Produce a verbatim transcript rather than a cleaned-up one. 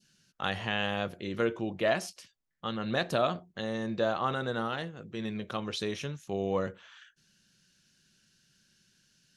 I have a very cool guest, Anand Mehta, and uh, Anand and I have been in the conversation for